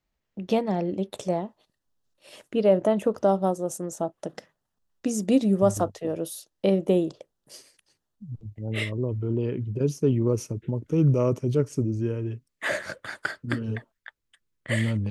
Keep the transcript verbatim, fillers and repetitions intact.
Genellikle bir evden çok daha fazlasını sattık. Biz bir Hı yuva hı. satıyoruz, ev değil. Yani valla böyle giderse yuva satmak değil dağıtacaksınız yani. Ne, bunlar